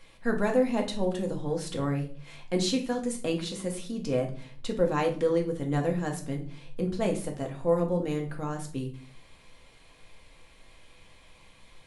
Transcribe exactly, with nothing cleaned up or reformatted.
Her brother had told her the whole story, and she felt as anxious as he did to provide Lily with another husband in place of that horrible man Crosby.